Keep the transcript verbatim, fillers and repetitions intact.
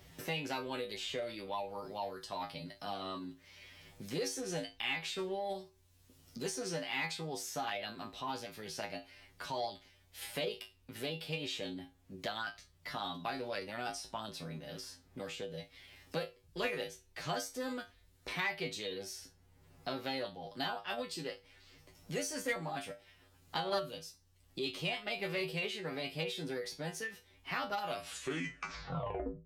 things I wanted to show you while we're while we're talking. Um, this is an actual this is an actual site. I'm, I'm pausing for a second, called fake vacation dot com. By the way, they're not sponsoring this, nor should they. But look at this, custom packages available. Now I want you to. This is their mantra. I love this. You can't make a vacation, or vacations are expensive. How about a fake